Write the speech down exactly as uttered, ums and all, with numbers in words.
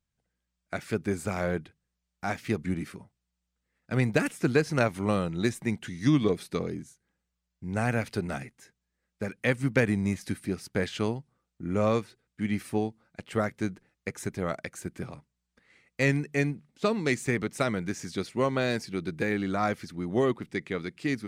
I feel desired. I feel beautiful. I mean, that's the lesson I've learned listening to you love stories night after night, that everybody needs to feel special, loved, beautiful, attracted, et cetera, et cetera. And and some may say, but Simon, this is just romance. You know, the daily life is we work, we take care of the kids.